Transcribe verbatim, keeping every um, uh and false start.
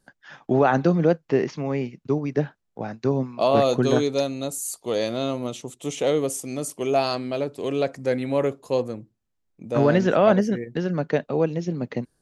وعندهم الواد اسمه ايه دوي ده، وعندهم اه باركولا. دوي ده الناس كل... يعني انا ما شفتوش قوي، بس الناس كلها عمالة تقول لك ده نيمار القادم، هو ده نزل مش اه عارف نزل ايه. نزل مكان، هو اللي نزل مكان